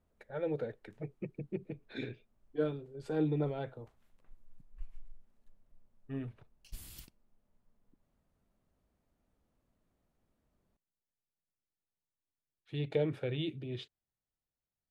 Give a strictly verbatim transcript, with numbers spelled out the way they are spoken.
انا متاكد. يلا اسالني، انا معاك اهو. مم. في كام فريق بيشترك